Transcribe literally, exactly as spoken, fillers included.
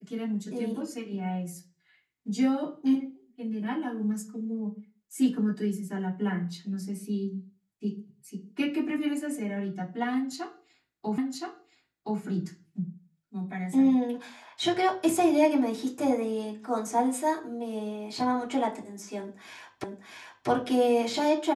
requiere mucho tiempo Eh, sería eso. Yo en general hago más como, sí, como tú dices, a la plancha. No sé si, si, si ¿qué, qué prefieres hacer ahorita? ¿Plancha o plancha o frito? Como para saber. mm, yo creo, esa idea que me dijiste de con salsa me llama mucho la atención, porque ya he hecho